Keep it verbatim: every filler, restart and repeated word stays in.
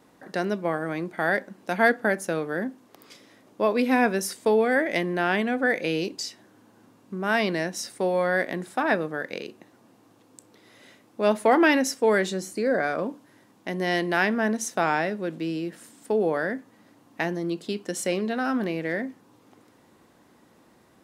Done the borrowing part. The hard part's over. What we have is four and nine over eight minus four and five over eight. Well, four minus four is just zero, and then nine minus five would be four, and then you keep the same denominator,